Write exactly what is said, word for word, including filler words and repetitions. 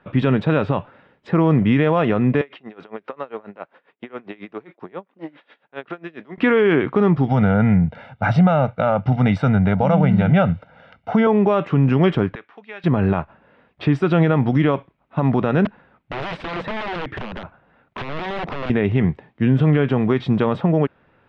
비전을 찾아서 새로운 미래와 연대 긴 여정을 떠나려고 한다. 이런 얘기도 했고요. 네. 그런데 이제 눈길을 끄는 부분은 마지막 부분에 있었는데 뭐라고 음. 했냐면 포용과 존중을 절대 포기하지 말라. 질서정연한 무기력함보다는 무질서한 생명력이 필요하다. 국민의 힘, 윤석열 정부의 진정한 성공을